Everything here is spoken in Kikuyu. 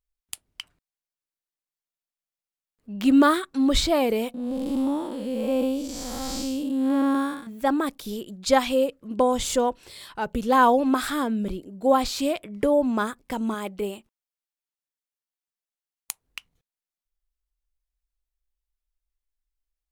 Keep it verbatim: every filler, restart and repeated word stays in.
Ngima, mucere, thamaki, njahĩ, mboco, pilau, mahamri, ngwacĩ, ndũma, kamande.